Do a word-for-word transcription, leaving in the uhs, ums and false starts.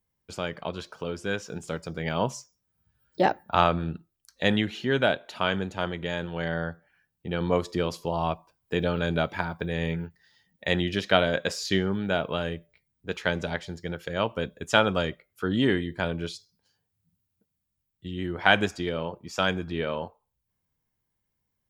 just like, I'll just close this and start something else. Yeah. Um, and you hear that time and time again where, you know, most deals flop, they don't end up happening. And you just got to assume that like the transaction's going to fail. But it sounded like for you, you kind of just, you had this deal, you signed the deal,